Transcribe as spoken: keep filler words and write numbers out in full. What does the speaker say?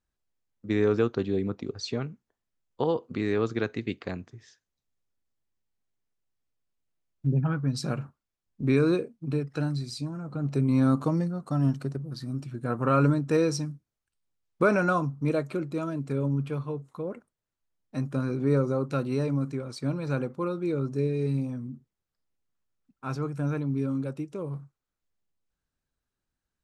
videos de autoayuda y motivación o videos gratificantes. Déjame pensar. Video de, de transición o contenido cómico con el que te puedes identificar. Probablemente ese. Bueno, no, mira que últimamente veo mucho Hopecore, entonces videos de autoayuda y motivación, me sale puros videos de... Hace poquito me salió un video de un gatito